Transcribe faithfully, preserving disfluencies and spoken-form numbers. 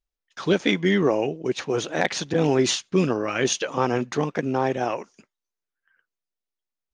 Cliffy B. Rowe, which was accidentally spoonerized on a drunken night out.